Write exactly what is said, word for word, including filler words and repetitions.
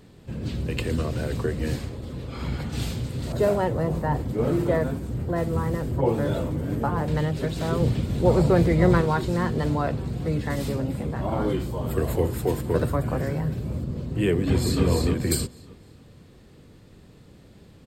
They came out and had a great game. Joe went with that their lead lineup for five minutes or so. What was going through your mind watching that, and then what were you trying to do when you came back on? For the fourth, fourth quarter. For the fourth quarter, yeah. Yeah, we just, you know,